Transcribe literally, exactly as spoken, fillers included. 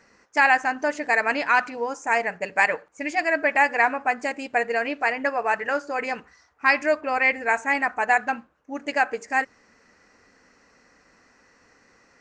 చాలా సంతోషకరమని ఆర్టీఓ సాయిరాం తెలిపారు. శివశంకరంపేట గ్రామ పంచాయతీ పరిధిలోని పన్నెండవ వార్డులో సోడియం హైడ్రోక్లోరైడ్ రసాయన పదార్థం పూర్తిగా పిచికారీ